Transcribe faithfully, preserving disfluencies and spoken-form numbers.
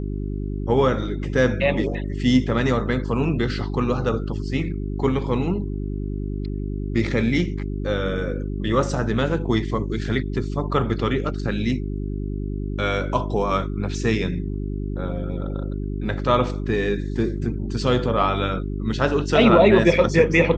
هو الكتاب بي- جامد. فيه ثمانية وأربعين قانون بيشرح كل واحدة بالتفاصيل. كل قانون بيخليك آه، بيوسع دماغك ويف- ويخليك تفكر بطريقة تخليك آه، أقوى نفسيا. آه، إنك تعرف ت- ت- ت- تسيطر على، مش عايز أقول تسيطر ايوه على ايوه، الناس بيحط بس. بيحط